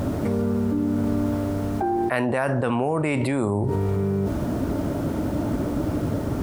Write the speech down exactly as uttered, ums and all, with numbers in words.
and that the more they do,